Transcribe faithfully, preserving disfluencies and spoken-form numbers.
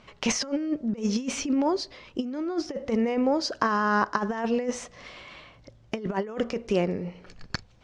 que son bellísimos y no nos detenemos a, a darles el valor que tienen.